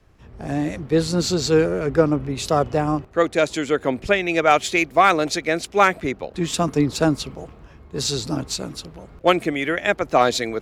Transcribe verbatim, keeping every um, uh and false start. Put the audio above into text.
Uh, businesses are, are going to be starved down. Protesters are complaining about state violence against black people. Do something sensible. This is not sensible. One commuter empathizing with